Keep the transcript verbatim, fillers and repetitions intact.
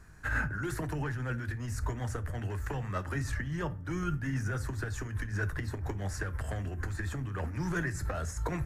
Le centre régional de tennis commence à prendre forme à Bressuire. Deux des associations utilisatrices ont commencé à prendre possession de leur nouvel espace.